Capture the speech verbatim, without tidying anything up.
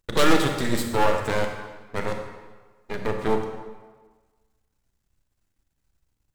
E quello tutti gli sport, eh. Quello è proprio